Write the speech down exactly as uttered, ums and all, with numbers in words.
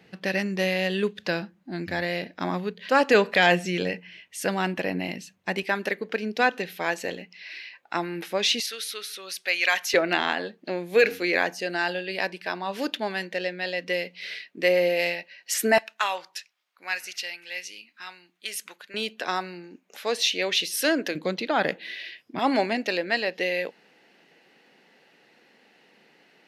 Un teren de luptă în care am avut toate ocaziile să mă antrenez. Adică am trecut prin toate fazele. Am fost și sus, sus, sus pe irațional, în vârful iraționalului, adică am avut momentele mele de, de snap out, cum ar zice englezii. Am izbucnit, am fost și eu și sunt în continuare. Am momentele mele de